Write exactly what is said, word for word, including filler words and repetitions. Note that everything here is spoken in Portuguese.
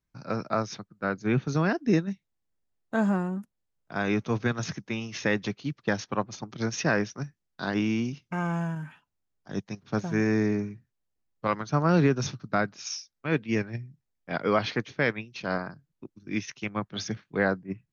a- as faculdades. Eu ia fazer um E A D, né? Aham. Aí eu tô vendo as que tem sede aqui, porque as provas são presenciais, né? Aí, Ah, aí tem que tá. fazer, pelo menos a maioria das faculdades. Maioria, né? É, eu acho que é diferente a, o esquema para ser E A D.